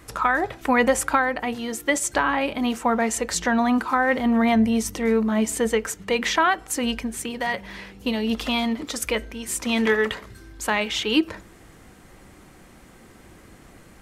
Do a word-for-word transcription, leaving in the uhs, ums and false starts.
card. For this card, I used this die and a four by six journaling card and ran these through my Sizzix Big Shot, so you can see that, you know, you can just get the standard size shape.